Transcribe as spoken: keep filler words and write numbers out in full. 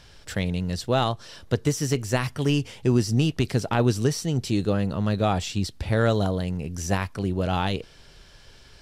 training as well. But this is exactly, it was neat because I was listening to you going, oh my gosh, he's paralleling exactly what I